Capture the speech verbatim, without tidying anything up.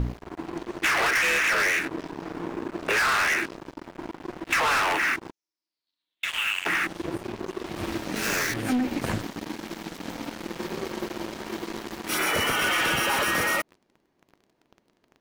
twenty-three, nine, twelve,